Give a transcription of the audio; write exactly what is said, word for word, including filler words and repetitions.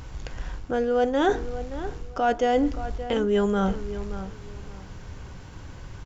Manuela, Gordon, and Wilmer.